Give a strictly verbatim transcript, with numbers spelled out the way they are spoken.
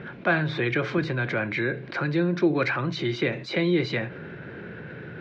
伴随着父亲的转职，曾经住过长崎县、千叶县。